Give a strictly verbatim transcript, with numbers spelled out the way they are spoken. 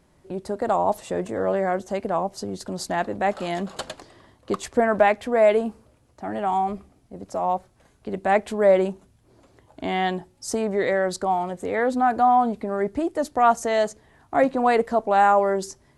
You took it off, showed you earlier how to take it off, so you're just going to snap it back in. Get your printer back to ready, turn it on if it's off, get it back to ready, and see if your error's gone. If the error's not gone, you can repeat this process, or you can wait a couple hours